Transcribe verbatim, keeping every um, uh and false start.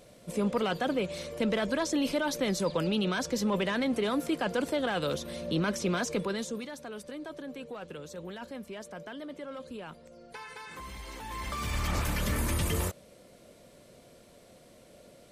Por la tarde, temperaturas en ligero ascenso con mínimas que se moverán entre once y catorce grados y máximas que pueden subir hasta los treinta o treinta y cuatro, según la Agencia Estatal de Meteorología.